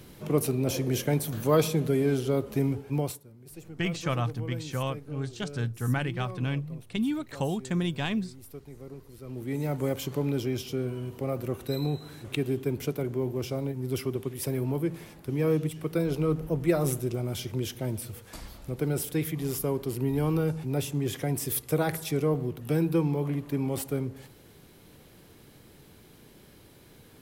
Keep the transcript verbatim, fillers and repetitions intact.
Procent naszych mieszkańców właśnie dojeżdża tym mostem. Big shot after big shot. It was just a dramatic afternoon. Can you recall too many games? Istotnych warunków zamówienia, bo ja przypomnę, że jeszcze ponad rok temu, kiedy ten przetarg był ogłaszany, nie doszło do podpisania umowy, to miały być potężne objazdy dla naszych mieszkańców. Natomiast w tej chwili zostało to zmienione. Nasi mieszkańcy w trakcie robót będą mogli tym mostem